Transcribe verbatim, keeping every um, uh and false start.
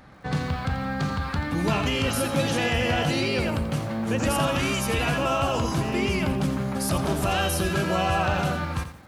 Pouvoir dire ce que j'ai à dire, mais sans risquer la mort ou pire, sans qu'on fasse de moi